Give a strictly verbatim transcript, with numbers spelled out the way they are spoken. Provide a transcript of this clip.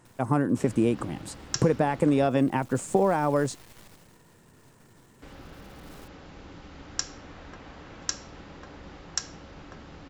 one hundred fifty-eight grams. Put it back in the oven after four hours.